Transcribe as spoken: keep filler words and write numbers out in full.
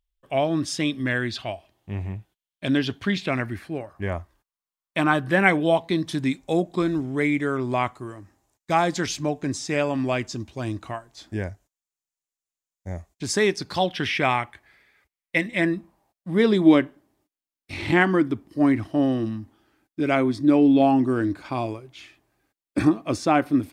all in Saint Mary's Hall. Mm-hmm. And there's a priest on every floor. Yeah. And I then I walk into the Oakland Raider locker room. Guys are smoking Salem lights and playing cards. Yeah. Yeah. To say it's a culture shock, and and really what hammered the point home that I was no longer in college, aside from the